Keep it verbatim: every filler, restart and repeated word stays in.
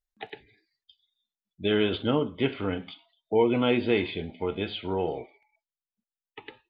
There is no different organization for this role.